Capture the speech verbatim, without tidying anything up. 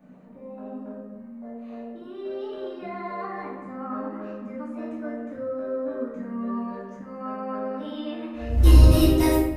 Il attend devant cette photo dans ton livre. Il est